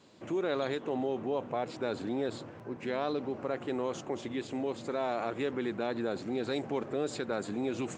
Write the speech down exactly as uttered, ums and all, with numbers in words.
Ela retomou boa parte das linhas, o diálogo para que nós conseguíssemos mostrar a viabilidade das linhas, a importância das linhas, o